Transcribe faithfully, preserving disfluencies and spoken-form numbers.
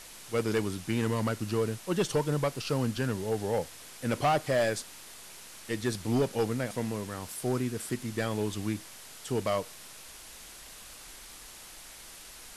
whether they was being around Michael Jordan or just talking about the show in general overall. And the podcast, it just blew up overnight from around forty to fifty downloads a week to about